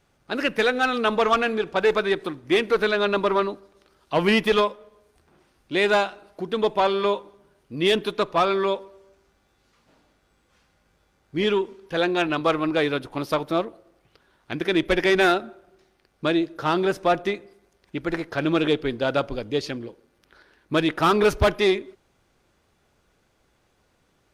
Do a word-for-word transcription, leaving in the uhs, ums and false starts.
అందుకే తెలంగాణలో number one అని మీరు పదే పదే చెప్తున్నారు. దేంట్లో తెలంగాణ నంబర్ వన్? అవినీతిలో లేదా కుటుంబ పాలనలో, నియంత్రిత పాలనలో మీరు తెలంగాణ నంబర్ వన్గా ఈరోజు కొనసాగుతున్నారు. అందుకని ఇప్పటికైనా మరి కాంగ్రెస్ పార్టీ ఇప్పటికీ కనుమరుగైపోయింది దాదాపుగా దేశంలో. మరి కాంగ్రెస్ పార్టీ